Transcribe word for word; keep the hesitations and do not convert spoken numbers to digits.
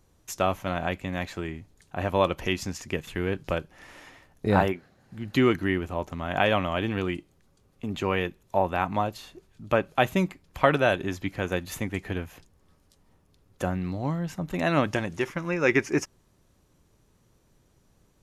stuff, and I, I can actually I have a lot of patience to get through it. But yeah. I do agree with Ultima. I, I don't know. I didn't really enjoy it all that much, but I think part of that is because I just think they could have done more or something. I don't know, done it differently. Like it's it's